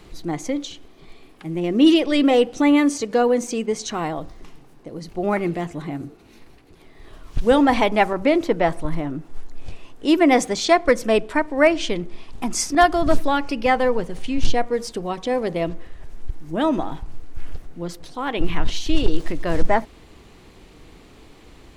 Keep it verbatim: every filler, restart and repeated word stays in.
his message, and they immediately made plans to go and see this child that was born in Bethlehem. Wilma had never been to Bethlehem. Even as the shepherds made preparation and snuggled the flock together with a few shepherds to watch over them, Wilma was plotting how she could go to Bethlehem.